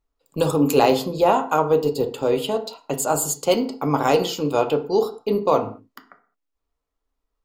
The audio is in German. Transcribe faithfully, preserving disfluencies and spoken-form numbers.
Noch im gleichen Jahr arbeitete Teuchert als Assistent am Rheinischen Wörterbuch in Bonn.